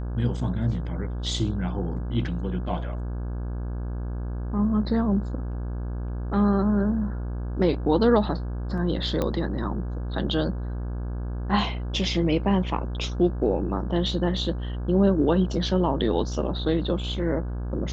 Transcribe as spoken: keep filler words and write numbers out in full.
没有放干净，导致很腥，然后一整锅就倒掉了。啊，这样子。呃，美国的肉好像也是有点那样子，反正，哎，就是没办法出国嘛。但是，但是，因为我已经是老留子了，所以就是怎么